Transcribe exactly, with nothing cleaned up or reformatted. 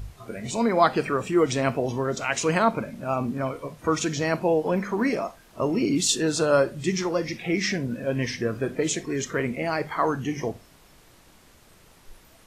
happening. So let me walk you through a few examples where it's actually happening. Um, you know, first example in Korea. Elise is a digital education initiative that basically is creating A I-powered digital